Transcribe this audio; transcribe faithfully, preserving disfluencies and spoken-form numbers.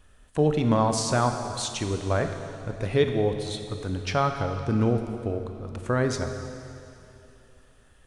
Forty miles south of Stewart Lake, at the headwaters of the Nechako, the North Fork of the Fraser.